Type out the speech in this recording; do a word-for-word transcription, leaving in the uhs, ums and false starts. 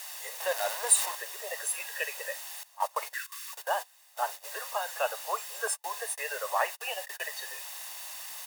எந்த நல்ல ஸ்கூல்லையும் எனக்கு சீட்டு கிடைக்கல. அப்படி தான் நான் எதிர்பார்க்காதப்போ இந்த ஸ்கூல்ல சேருற வாய்ப்பு எனக்கு கிடைச்சது.